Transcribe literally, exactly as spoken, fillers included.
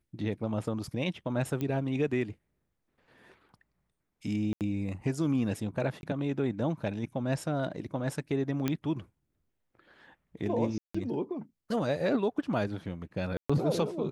de reclamação dos clientes, começa a virar amiga dele. E resumindo, assim, o cara fica meio doidão, cara. Ele começa, ele começa a querer demolir tudo. Ele. Nossa, que louco. Não, é, é louco demais o filme, cara. Eu, eu só, Caramba.